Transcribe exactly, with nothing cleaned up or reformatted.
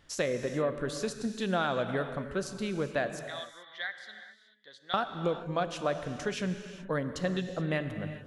say that your persistent denial of your complicity with that scoundrel Jackson does not look much like contrition or intended amendment.